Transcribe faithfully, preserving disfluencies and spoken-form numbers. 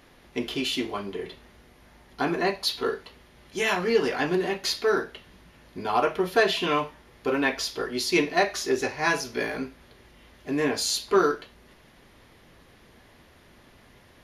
In case you wondered. I'm an expert. Yeah, really, I'm an expert. Not a professional, but an expert. You see, an X is a has-been, and then a spurt